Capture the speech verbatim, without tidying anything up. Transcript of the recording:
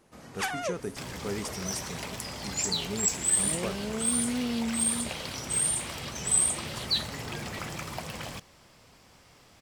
Распечатайте и повесьте на стенку. Ничего не меньше, чем факт.